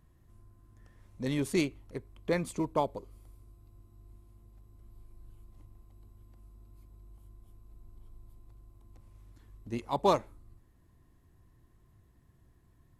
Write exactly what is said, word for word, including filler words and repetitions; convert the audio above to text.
then you see it tends to topple. The upper